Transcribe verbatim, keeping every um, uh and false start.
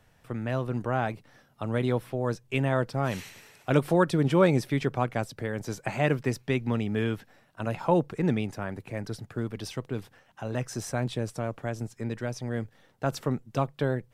from Melvin Bragg on Radio four's In Our Time. I look forward to enjoying his future podcast appearances ahead of this big money move, and I hope, in the meantime, that Ken doesn't prove a disruptive Alexis Sanchez-style presence in the dressing room. That's from Doctor